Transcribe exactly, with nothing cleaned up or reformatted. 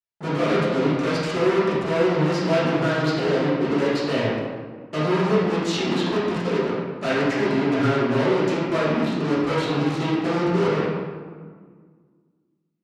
Regretfully pressed forward to play in Miss Leidenheim's game the next day, a movement which she was quick to favor by retreating behind one or two parties from the person who seemed to enjoy it.